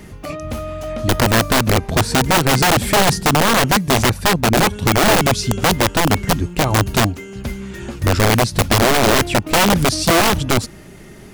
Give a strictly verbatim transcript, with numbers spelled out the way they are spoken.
L'épouvantable procédé résonne funestement avec des affaires de meurtre non élucidées datant de plus de quarante ans. Le journaliste benoît Matthew Cave s'immerge dans